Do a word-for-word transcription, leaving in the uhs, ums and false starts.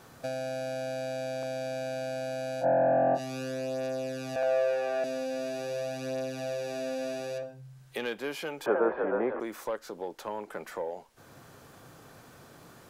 In addition to this uniquely flexible tone control,